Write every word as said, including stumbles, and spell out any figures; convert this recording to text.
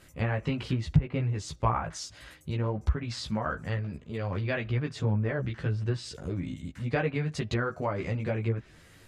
And I think he's picking his spots, you know, pretty smart. And, you know, you got to give it to him there, because this, uh, you got to give it to Derek White, and you got to give it